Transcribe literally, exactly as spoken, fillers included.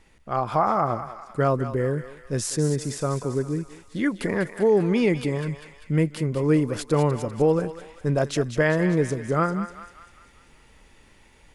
"Aha!" growled the bear as soon as he saw Uncle Wiggily. "You can't fool me again, making believe a stone is a bullet and that your bang is a gun."